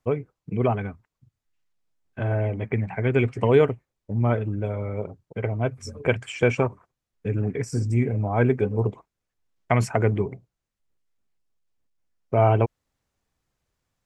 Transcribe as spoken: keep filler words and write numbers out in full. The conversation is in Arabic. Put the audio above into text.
طيب دول على جنب. آه لكن الحاجات اللي بتتغير هما ال- الرامات، كارت الشاشة، الاس اس دي، المعالج، البوردة. خمس حاجات دول. فلو